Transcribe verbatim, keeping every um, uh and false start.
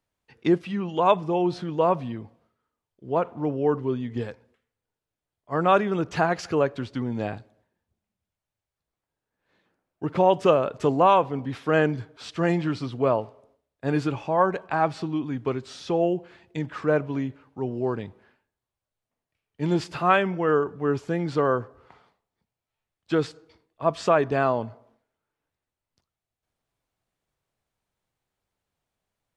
If you love those who love you, what reward will you get? Are not even the tax collectors doing that? We're called to, to love and befriend strangers as well. And is it hard? Absolutely, but it's so incredibly rewarding. In this time where, where things are just upside down,